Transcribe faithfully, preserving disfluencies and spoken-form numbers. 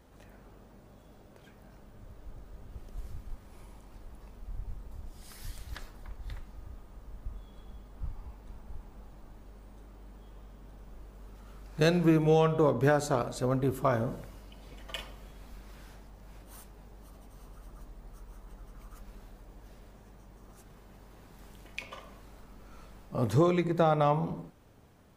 Then we move on to Abhyasa seventy-five. Adholikhitanam